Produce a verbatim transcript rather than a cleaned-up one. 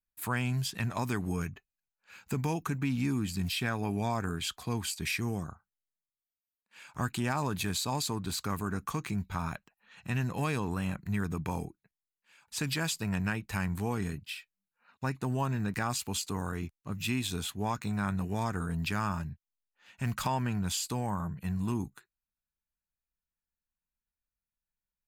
frames, and other wood. The boat could be used in shallow waters close to shore. Archaeologists also discovered a cooking pot and an oil lamp near the boat, suggesting a nighttime voyage, like the one in the Gospel story of Jesus walking on the water in John and calming the storm in Luke.